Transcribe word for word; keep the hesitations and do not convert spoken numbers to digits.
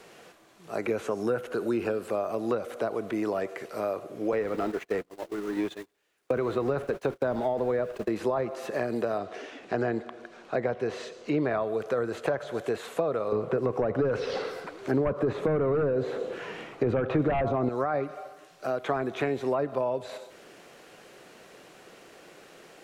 I guess, a lift that we have, uh, a lift. That would be like a way of an understatement, what we were using. But it was a lift that took them all the way up to these lights. And uh, and then I got this email with, or this text with this photo that looked like this. And what this photo is, is our two guys on the right uh, trying to change the light bulbs.